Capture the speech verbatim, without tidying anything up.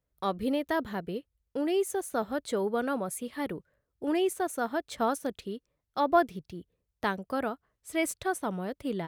ଅଭିନେତା ଭାବେ ଉଣେଇଶଶହ ଚଉବନ ମସିହାରୁ ଉଣେଇଶଶହ ଛଅଷଠି ଅବଧିଟି ତାଙ୍କର ଶ୍ରେଷ୍ଠ ସମୟ ଥିଲା ।